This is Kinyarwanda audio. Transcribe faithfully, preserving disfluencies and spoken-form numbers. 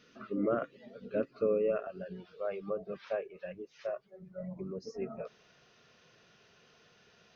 nyuma gatoya ananirwa imodoka irahita imusiga